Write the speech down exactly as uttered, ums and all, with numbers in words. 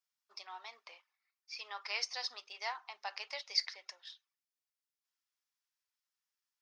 continuamente, sino que es transmitida en paquetes discretos.